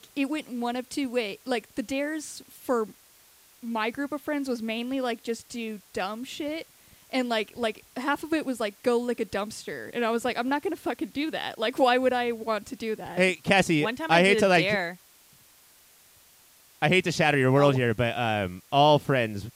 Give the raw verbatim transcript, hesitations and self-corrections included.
it went one of two ways. Like, the dares for my group of friends was mainly, like, just do dumb shit. And, like, like half of it was, like, go lick a dumpster. And I was like, I'm not going to fucking do that. Like, why would I want to do that? Hey, Cassie, One time I, I hate to, like... Dare. I hate to shatter your world oh. here, but um, all friends